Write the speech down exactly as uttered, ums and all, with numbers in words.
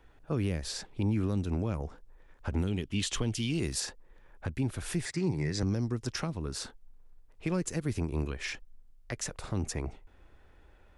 Oh yes, he knew London well, had known it these twenty years, had been for fifteen years a member of the Travellers. He liked everything English, except hunting.